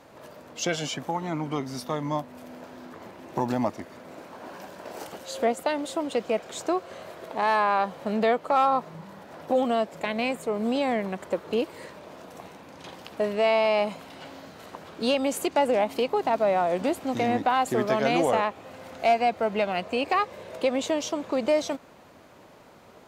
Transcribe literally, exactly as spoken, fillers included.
Shesh në Shqiponja nuk do ekzistoj më problematik. Shpresojmë shumë që t'jetë kështu. Ndërkohë, punët kanë ecur mirë në këtë pikë dhe jemi sipas grafikut apo jo, Ergyst, nuk kemi pasur vonesa edhe problematika. Kemi qenë shumë të kujdesshëm.